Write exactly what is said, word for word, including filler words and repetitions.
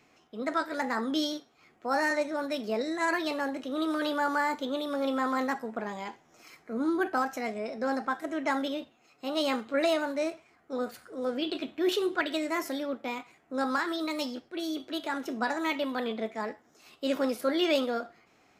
இந்த பக்கத்தில் அந்த அம்பி போதாததுக்கு வந்து எல்லோரும் என்னை வந்து கிங்கினி மங்கனி மாமா கிங்கினி மங்கனி மாமான்னு தான் கூப்பிட்றாங்க. ரொம்ப டார்ச்சர் ஆகுது. இதோ அந்த பக்கத்து வீட்டு அம்பி, எங்க என் பிள்ளைய வந்து உங்கள் உங்கள் வீட்டுக்கு டியூஷன் படிக்கிறது தான் சொல்லி விட்டேன், உங்கள் மாமி நாங்கள் இப்படி இப்படி காமிச்சு பரதநாட்டியம் பண்ணிகிட்டு இருக்காள், இது கொஞ்சம் சொல்லி வைங்க.